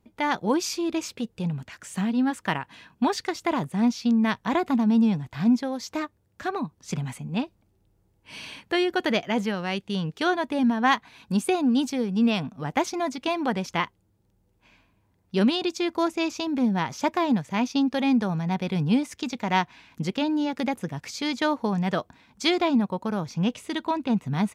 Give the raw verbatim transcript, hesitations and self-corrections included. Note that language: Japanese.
った美味しいレシピっていうのもたくさんありますから、もしかしたら斬新な新たなメニューが誕生したかもしれませんね。ということでラジオワイティーン、今日のテーマはにせんにじゅうにねん私の受験簿でした。読売中高生新聞は社会の最新トレンドを学べるニュース記事から受験に役立つ学習情報などじゅう代の心を刺激するコンテンツ満載